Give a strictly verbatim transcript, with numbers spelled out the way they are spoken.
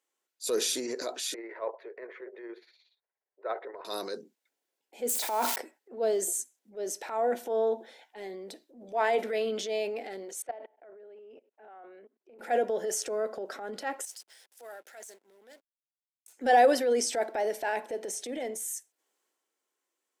So she she helped to introduce Doctor Muhammad. His talk was was powerful and wide-ranging and set a really um, incredible historical context for our present moment. But I was really struck by the fact that the students